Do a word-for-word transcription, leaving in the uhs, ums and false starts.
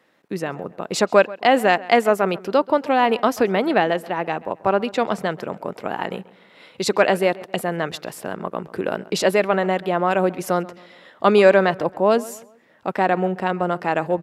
üzemmódba. És akkor ezzel, ez az, amit tudok kontrollálni, az, hogy mennyivel lesz drágább a paradicsom, azt nem tudom kontrollálni. És akkor ezért ezen nem stresszelem magam külön. És ezért van energiám arra, hogy viszont ami örömet okoz, akár a munkámban, akár a